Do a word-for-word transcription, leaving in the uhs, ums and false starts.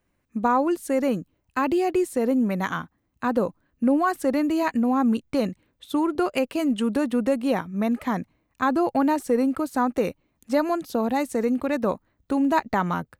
ᱵᱟᱣᱩᱞ ᱥᱮᱨᱮᱧ ᱟᱹᱰᱤ ᱟᱹᱰᱤ ᱥᱮᱨᱮᱧ ᱢᱮᱱᱟᱜᱼᱟ ᱟᱫᱚ ᱱᱚᱣᱟ ᱥᱮᱨᱮᱧ ᱨᱮᱭᱟᱜ ᱱᱚᱣᱟ ᱢᱤᱫᱴᱮᱱ ᱥᱩᱨ ᱫᱚ ᱮᱠᱮᱱ ᱡᱩᱫᱟᱹ ᱡᱩᱫᱟᱹ ᱜᱮᱭᱟ ᱢᱮᱱᱠᱷᱟᱱ ᱟᱫᱚ ᱚᱱᱟ ᱥᱮᱨᱮᱧ ᱠᱚ ᱥᱟᱣᱛᱮ ᱡᱮᱢᱚᱱ ᱥᱚᱦᱨᱟᱭ ᱥᱮᱨᱮᱧ ᱠᱚᱨᱮ ᱫᱚ ᱛᱩᱢᱫᱟᱜ ᱴᱟᱢᱟᱠ